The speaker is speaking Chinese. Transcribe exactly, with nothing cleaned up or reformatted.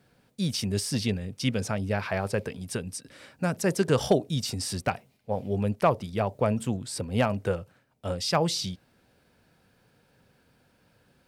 疫情的事件呢，基本上应该还要再等一阵子。那在这个后疫情时代，我们到底要关注什么样的呃消息？